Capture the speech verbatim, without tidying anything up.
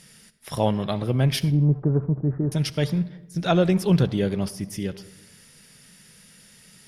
Frauen und andere Menschen, die nicht gewissen Klischees entsprechen, sind allerdings unterdiagnostiziert.